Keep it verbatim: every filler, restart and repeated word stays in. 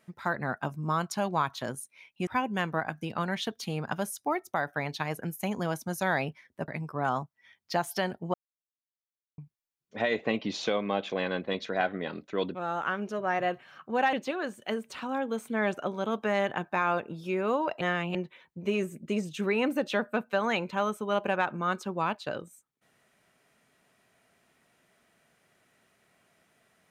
partner of Monto Watches. He's a proud member of the ownership team of a sports bar franchise in Saint Louis, Missouri, the Bar and Grill. Justin, well- Hey, thank you so much, Lana, and thanks for having me. I'm thrilled to be Well, I'm delighted. What I do is is tell our listeners a little bit about you and these these dreams that you're fulfilling. Tell us a little bit about Monto Watches.